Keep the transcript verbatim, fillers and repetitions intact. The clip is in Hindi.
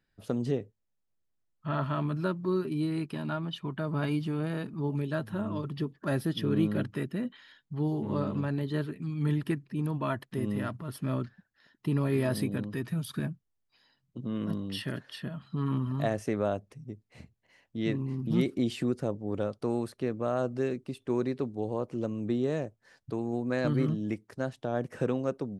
समझे? हाँ हाँ, मतलब ये क्या नाम है, छोटा भाई जो है वो मिला था, हम्म। और जो पैसे चोरी हम्म। करते थे वो हम्म। मैनेजर मिल के तीनों बांटते थे हम्म। आपस में, और तीनों अय्यासी हम्म। करते थे उसके। हम्म। अच्छा अच्छा। हम्म हम्म। ऐसी बात थी। ये हम्म। ये इशू था पूरा। तो उसके बाद की स्टोरी तो बहुत लंबी है। तो वो मैं अभी हम्म। लिखना स्टार्ट करूंगा तो